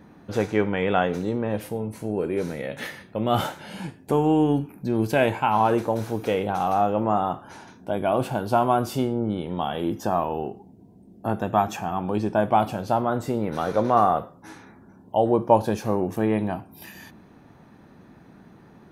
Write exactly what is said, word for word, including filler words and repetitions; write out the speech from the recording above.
就叫美麗唔知咩歡呼嗰啲咁嘅嘢，咁啊都要真係考下啲功夫技巧啦。咁啊第九場三班千二米就啊第八場啊，唔好意思，第八場三班千二米，咁啊我會搏隻翠湖飛鷹啊。